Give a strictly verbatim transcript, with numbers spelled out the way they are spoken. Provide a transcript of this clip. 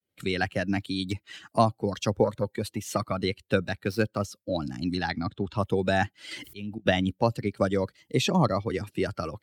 vélekednek így. A korcsoportok közti szakadék többek között az online világnak tudható be. Én Gubányi Patrik vagyok, és arra, hogy a fiatalok